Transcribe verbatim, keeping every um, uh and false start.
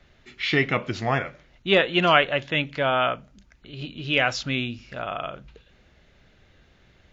shake up this lineup? Yeah, you know, I, I think uh, he, he asked me uh,